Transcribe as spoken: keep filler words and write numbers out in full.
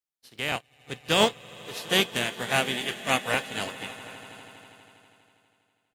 the gal. But don't mistake that for having an improper action allocation.